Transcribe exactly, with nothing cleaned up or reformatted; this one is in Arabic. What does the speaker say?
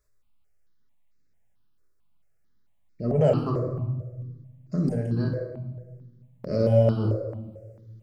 يا منى، الحمد لله. آه